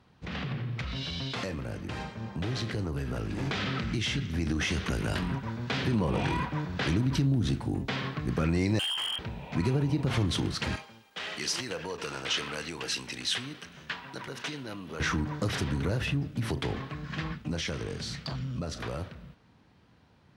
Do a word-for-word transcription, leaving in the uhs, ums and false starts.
М-радио. Музыка новой волны. Ищет ведущих программ. Вы молоды. Вы любите музыку. Вы парней. Вы говорите по-французски. Если работа на нашем радио вас интересует, направьте нам вашу автобиографию и фото. Наш адрес: Москва,